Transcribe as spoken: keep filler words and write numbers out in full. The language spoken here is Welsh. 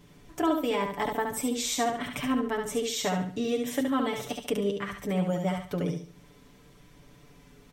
Adroddiad ar fanteision ac anfanteision un ffynhonnell egni adnewyddiadwy.